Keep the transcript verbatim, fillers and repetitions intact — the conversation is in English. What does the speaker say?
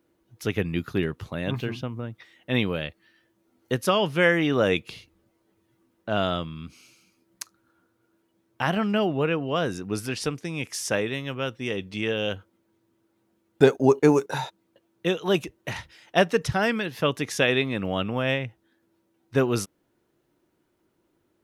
It's like a nuclear plant mm-hmm. or something. Anyway, it's all very like, um, I don't know what it was. Was there something exciting about the idea that w- it would? It like at the time it felt exciting in one way that was